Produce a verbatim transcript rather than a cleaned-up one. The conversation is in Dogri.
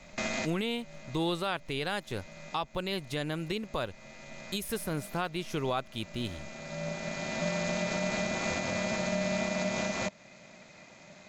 उ'नें दो ज्हार तेरां च अपने जनमदिन पर इस संस्था दी शुरुआत कीती ही।